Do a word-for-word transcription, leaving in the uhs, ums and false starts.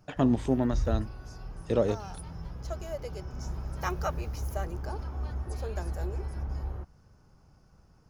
اللحمة المفرومة مثلًا، إيه 아 رأيك؟ 저게 되게 땅값이 비싸니까 우선 당장은.